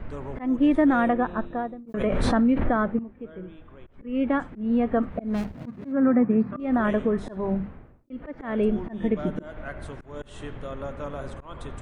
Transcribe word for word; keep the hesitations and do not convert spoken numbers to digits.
സംഗീത നാടക അക്കാദമിയുടെ സംയുക്താഭിമുഖ്യത്തിൽ ക്രീഡ നീയകം എന്ന കുട്ടികളുടെ ദേശീയ നാടകോത്സവവും ശില്പശാലയും സംഘടിപ്പിച്ചു.